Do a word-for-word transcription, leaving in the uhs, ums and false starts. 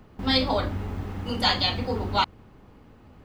ไม่ทนมึงจ่ายแกมที่กูทุกวัน